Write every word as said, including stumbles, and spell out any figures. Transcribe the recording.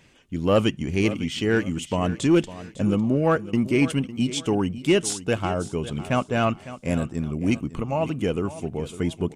You love it, you hate it, you share it, you respond to it, and the more engagement each story gets, the higher it goes in the countdown. And at the end of the week, we put them all together for both Facebook